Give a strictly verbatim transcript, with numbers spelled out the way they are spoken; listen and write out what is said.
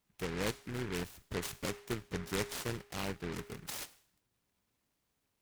directly with perspective projection algorithms.